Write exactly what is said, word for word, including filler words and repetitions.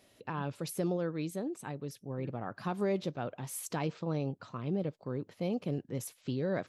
Uh, for similar reasons, I was worried about our coverage, about a stifling climate of groupthink and this fear of